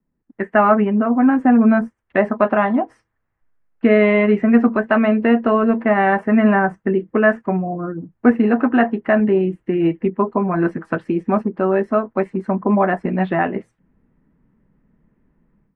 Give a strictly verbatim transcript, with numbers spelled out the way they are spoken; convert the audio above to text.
Estaba viendo, bueno, hace algunos tres o cuatro años, que dicen que supuestamente todo lo que hacen en las películas, como, pues sí, lo que platican de este tipo como los exorcismos y todo eso, pues sí son como oraciones reales.